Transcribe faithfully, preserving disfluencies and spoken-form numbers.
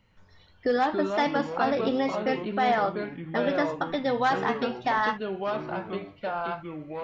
Gulf resembles other English-speaking Wales languages spoken in West Africa.